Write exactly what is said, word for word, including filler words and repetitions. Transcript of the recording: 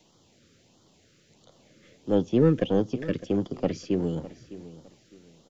Найти в интернете картинки красивые.